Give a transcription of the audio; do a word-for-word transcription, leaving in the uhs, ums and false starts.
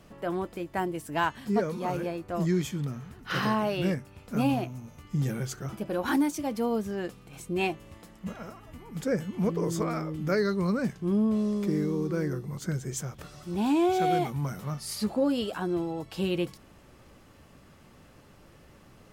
って思っていたんですが、いや、まあ、いやいやと優秀な方ですね、はいね、いいんじゃないですか。やっぱりお話が上手ですね。まあ元そら大学のね、慶応大学の先生したかったからね、喋るのうまいよな。すごいあの経歴